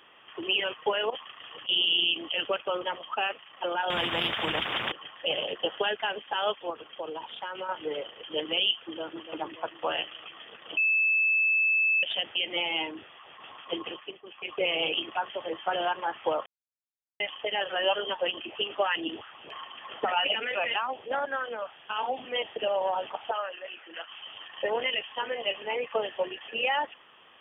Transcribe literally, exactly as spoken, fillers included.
sumido en fuego y el cuerpo de una mujer al lado del vehículo, eh, que fue alcanzado por, por las llamas de, del vehículo donde la mujer fue. Ella tiene entre cinco y siete impactos del disparo de arma de fuego. Debe ser alrededor de unos veinticinco años. No, no, no, a un metro al costado del vehículo. Según el examen del médico de policía,